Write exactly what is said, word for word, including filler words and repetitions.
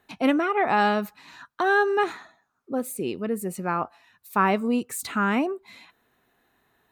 In a matter of, um, let's see, what is this, about five weeks time,